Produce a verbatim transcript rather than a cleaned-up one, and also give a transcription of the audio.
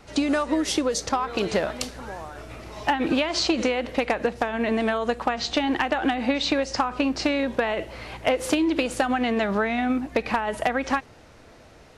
Do you know who she was talking to? Um, yes, she did pick up the phone in the middle of the question. I don't know who she was talking to, but it seemed to be someone in the room, because every time